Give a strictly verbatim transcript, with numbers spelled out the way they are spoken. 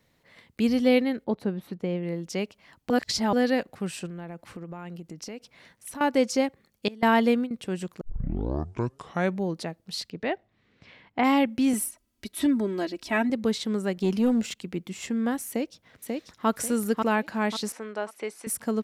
Birilerinin otobüsü devrilecek, bakışları kurşunlara kurban gidecek, sadece el alemin çocukları kaybolacakmış gibi. Eğer biz bütün bunları kendi başımıza geliyormuş gibi düşünmezsek, haksızlıklar karşısında sessiz kalıp